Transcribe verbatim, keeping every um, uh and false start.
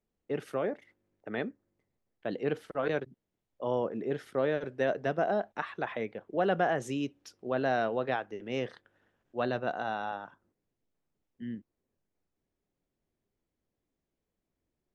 اير فراير. تمام. فالاير فراير، اه الاير فراير ده ده بقى احلى حاجه، ولا بقى زيت ولا وجع دماغ ولا بقى. مم.